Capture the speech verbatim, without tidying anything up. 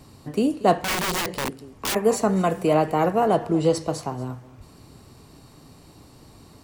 La pluja és aquí. Arc de Sant Martí a la tarda, la pluja és passada.